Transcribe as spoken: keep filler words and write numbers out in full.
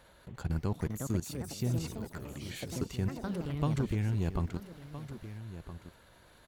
可能都会自己先行的隔离十四天，帮助别人也帮助帮助别人也帮助。